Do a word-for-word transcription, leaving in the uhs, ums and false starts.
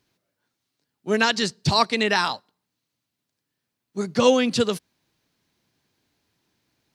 We're not just talking it out. We're going to the